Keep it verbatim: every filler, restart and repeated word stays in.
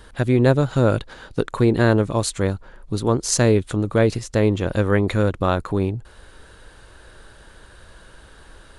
Have you never heard that Queen Anne of Austria was once saved from the greatest danger ever incurred by a queen?